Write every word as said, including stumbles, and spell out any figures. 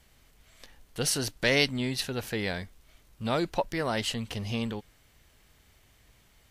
This is bad news for the Wheo. No population can handle